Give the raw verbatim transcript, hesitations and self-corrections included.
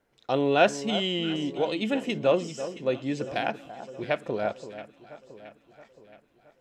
Unless he... Well, even if he does, like, use a path, we have collapsed.